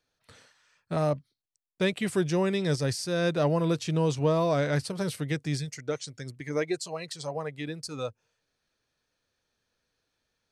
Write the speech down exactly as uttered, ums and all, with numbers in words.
Uh, thank you for joining. As I said, I want to let you know as well, I, I sometimes forget these introduction things because I get so anxious. I want to get into the